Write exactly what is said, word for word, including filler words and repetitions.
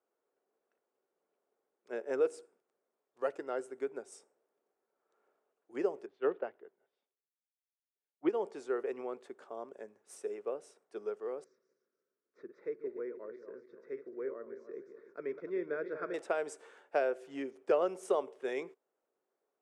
And, and let's recognize the goodness. We don't deserve that goodness. We don't deserve anyone to come and save us, deliver us, to take away our sins, to take away our mistakes. I mean, can you imagine how many times have you done something